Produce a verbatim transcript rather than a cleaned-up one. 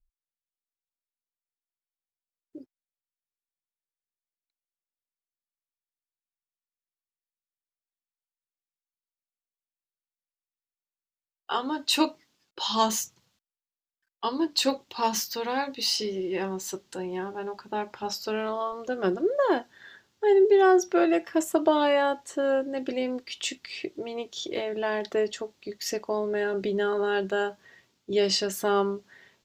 Ama çok pas ama çok pastoral bir şey yansıttın ya. Ben o kadar pastoral olalım demedim de. Hani biraz böyle kasaba hayatı, ne bileyim küçük minik evlerde, çok yüksek olmayan binalarda yaşasam.